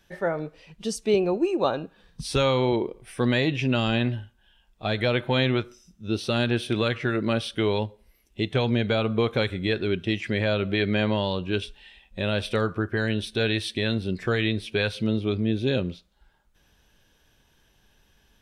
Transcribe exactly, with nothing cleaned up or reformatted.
from just being a wee one? So from age nine, I got acquainted with the scientist who lectured at my school. He told me about a book I could get that would teach me how to be a mammalogist, and I started preparing to study skins and trading specimens with museums.